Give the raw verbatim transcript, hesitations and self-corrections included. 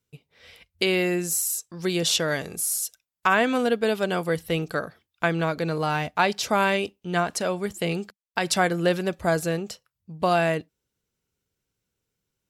is reassurance. I'm a little bit of an overthinker. I'm not going to lie. I try not to overthink. I try to live in the present, but